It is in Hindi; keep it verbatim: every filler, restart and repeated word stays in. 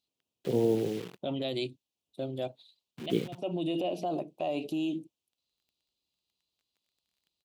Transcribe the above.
तो समझा जी, समझा। नहीं जी। मतलब मुझे तो ऐसा लगता है कि